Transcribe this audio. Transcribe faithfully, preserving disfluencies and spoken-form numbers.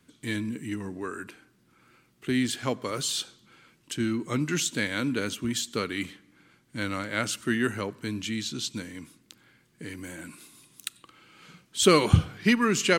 in your word. Please help us to understand as we study, and I ask for your help in Jesus' name. Amen. So, Hebrews chapter